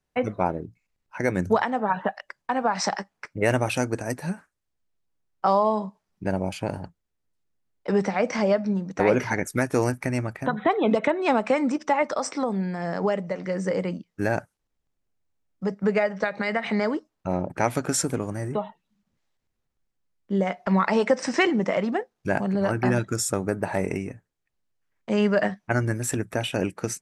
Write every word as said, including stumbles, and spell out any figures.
حلو. كدب عليا. حاجة منهم. وانا بعشقك، انا بعشقك. هي أنا بعشقك بتاعتها. اه. ده أنا بعشقها. بتاعتها يا ابني، طب أقول لك بتاعتها. حاجة، سمعت أغنية كان يا طب مكان؟ ثانية، ده كان يا مكان دي بتاعت اصلا وردة الجزائرية. لا. بت- بجد بتاعت ميادة الحناوي. آه. أنت عارفة قصة الأغنية دي؟ تحفة. لا، مع... هي كانت في فيلم تقريبا لا، ولا الأغنية دي لها لا؟ قصة بجد حقيقية. ايه بقى؟ أنا من الناس اللي بتعشق القصة